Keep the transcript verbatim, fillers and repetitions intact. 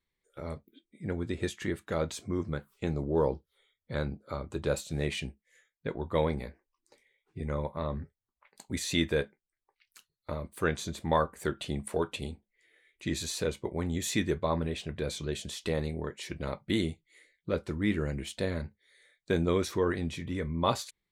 uh, you know, with the history of God's movement in the world and uh, the destination that we're going in. You know, um, we see that, uh, for instance, Mark thirteen fourteen, Jesus says, "But when you see the abomination of desolation standing where it should not be, let the reader understand. Then those who are in Judea must